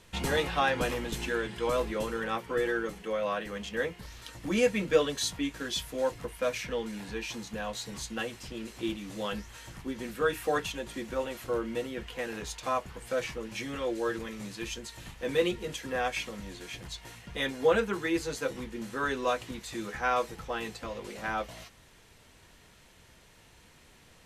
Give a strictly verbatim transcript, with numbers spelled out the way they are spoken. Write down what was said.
Engineering. Hi, my name is Jared Doyle, the owner and operator of Doyle Audio Engineering. We have been building speakers for professional musicians now since nineteen eighty-one. We've been very fortunate to be building for many of Canada's top professional Juno award-winning musicians and many international musicians. And one of the reasons that we've been very lucky to have the clientele that we have